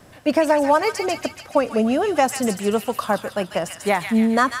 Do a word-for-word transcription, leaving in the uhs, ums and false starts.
Because I wanted to make the point, when you invest in a beautiful carpet like this, yeah. nothing